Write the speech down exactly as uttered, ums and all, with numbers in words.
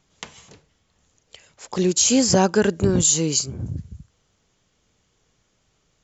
включи загородную жизнь